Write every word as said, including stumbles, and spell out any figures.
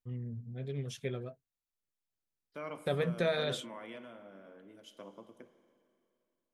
امم ما دي المشكلة بقى. طب تعرف انت آه، بلد ش... معينة ليها اشتراطات وكده؟